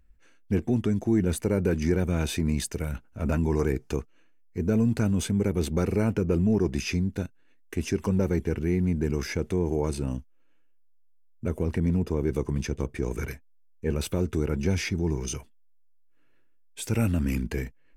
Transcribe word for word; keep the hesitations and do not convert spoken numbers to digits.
Nel punto in cui la strada girava a sinistra, ad angolo retto, e da lontano sembrava sbarrata dal muro di cinta che circondava i terreni dello Château Roazan. Da qualche minuto aveva cominciato a piovere e l'asfalto era già scivoloso. Stranamente,